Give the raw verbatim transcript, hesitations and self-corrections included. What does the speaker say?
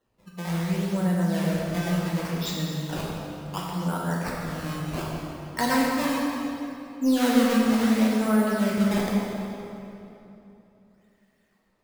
read one another in meditation upon other. And I think, you know,